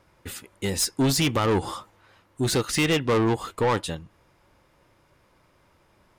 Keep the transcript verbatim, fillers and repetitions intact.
is Uzi Baruch, who succeeded Baruch Goergen.